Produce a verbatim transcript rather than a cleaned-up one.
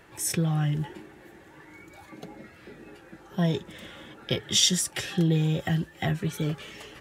slime. Like, it's just clear and everything.